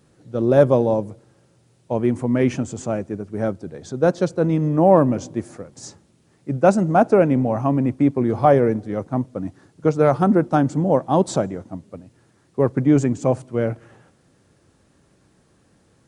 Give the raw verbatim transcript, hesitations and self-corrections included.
the level of, of information society that we have today. So that's just an enormous difference. It doesn't matter anymore how many people you hire into your company, because there are a hundred times more outside your company who are producing software,